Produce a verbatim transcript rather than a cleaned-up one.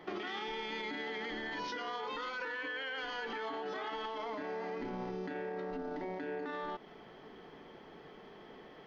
Need somebody in your bones.